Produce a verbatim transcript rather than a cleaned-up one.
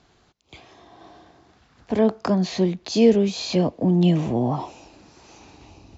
проконсультируйся у него